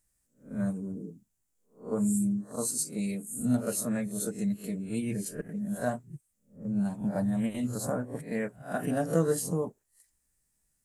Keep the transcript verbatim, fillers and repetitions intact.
con cosas que una persona incluso tiene que vivir, experimentar, un acompañamiento, ¿sabes? Porque al final todo esto